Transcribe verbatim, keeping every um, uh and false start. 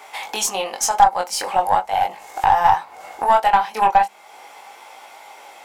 Disneyn satavuotisjuhlavuoteen ää, vuotena julkaistiin